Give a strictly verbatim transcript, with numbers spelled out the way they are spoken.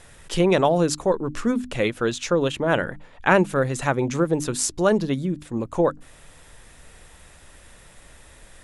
King and all his court reproved Kay for his churlish manner, and for his having driven so splendid a youth from the court.